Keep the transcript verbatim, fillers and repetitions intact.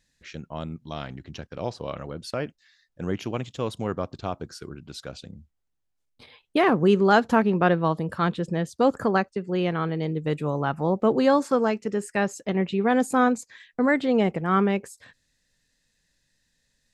online. You can check that also out on our website. And Rachel, why don't you tell us more about the topics that we're discussing? Yeah, we love talking about evolving consciousness, both collectively and on an individual level, but we also like to discuss energy renaissance, emerging economics,